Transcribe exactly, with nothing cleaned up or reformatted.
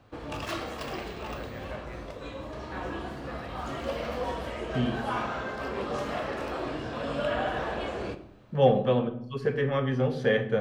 Sim. Bom, pelo menos você teve uma visão certa.